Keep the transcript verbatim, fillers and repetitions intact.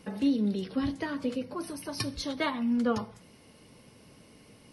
Bimbi, guardate che cosa sta succedendo!